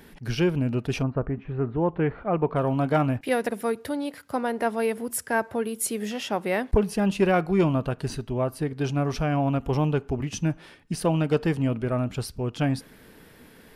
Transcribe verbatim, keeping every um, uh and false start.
grzywny do tysiąc pięćset złotych albo karą nagany. Piotr Wojtunik, Komenda Wojewódzka Policji w Rzeszowie. Policjanci reagują na takie sytuacje, gdyż naruszają one porządek publiczny i są negatywnie odbierane przez społeczeństwo.